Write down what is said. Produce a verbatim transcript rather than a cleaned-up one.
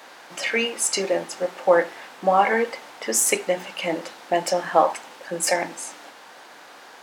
Three students report moderate to significant mental health concerns.